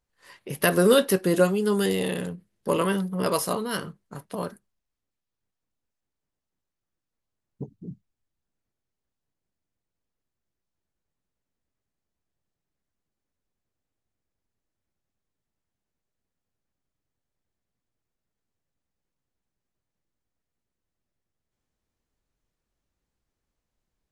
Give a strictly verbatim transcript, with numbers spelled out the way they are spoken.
estar de noche, pero a mí no me, por lo menos no me ha pasado nada hasta ahora.